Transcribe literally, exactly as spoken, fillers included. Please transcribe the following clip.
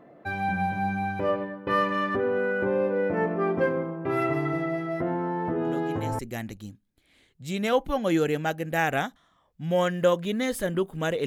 Gine sigandgi. Ji ne opong'o yore mag ndara mondo gine sanduk mar